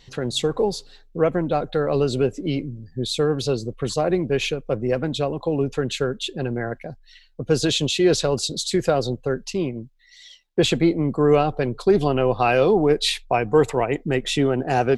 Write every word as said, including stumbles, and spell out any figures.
Lutheran Circles, Reverend Doctor Elizabeth Eaton, who serves as the presiding bishop of the Evangelical Lutheran Church in America, a position she has held since two thousand thirteen. Bishop Eaton grew up in Cleveland, Ohio, which by birthright makes you an avid